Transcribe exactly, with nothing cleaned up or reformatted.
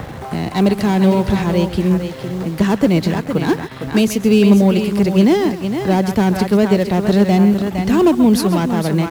ඇමරිකානු ප්‍රහාරයකින් ඝාතනයට ලක් වුණා. මේ සිදුවීම මූලික කරගෙන රාජතාන්ත්‍රිකව දෙරට අතර දැන් ඉතාමත් මුන්සුම් වාතාවරණයක්